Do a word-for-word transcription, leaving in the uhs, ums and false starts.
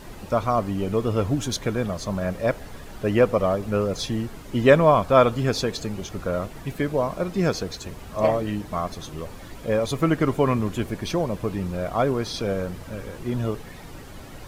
der har vi noget, der hedder Husets Kalender, som er en app, der hjælper dig med at sige, i januar, der er der de her seks ting, du skal gøre. I februar er der de her seks ting, og ja. i marts osv. Og selvfølgelig kan du få nogle notifikationer på din uh, iOS-enhed. Uh,